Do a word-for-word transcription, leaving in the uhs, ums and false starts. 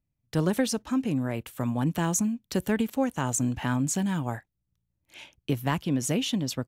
delivers a pumping rate from one thousand to thirty-four thousand pounds an hour. If vacuumization is required,